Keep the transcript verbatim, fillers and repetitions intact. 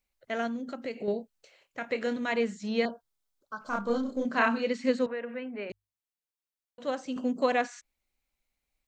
ela nunca pegou, tá pegando maresia, acabando com o carro e eles resolveram vender. Eu tô assim com o coração